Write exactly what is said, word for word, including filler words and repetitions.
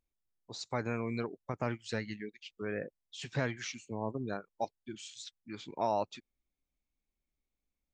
O Spider-Man oyunları o kadar güzel geliyordu ki böyle süper güçlüsün, anladın mı? Yani atlıyorsun, zıplıyorsun, aa atıyor.